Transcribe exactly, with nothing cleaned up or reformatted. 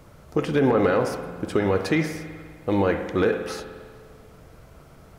Put it in my mouth, between my teeth and my lips.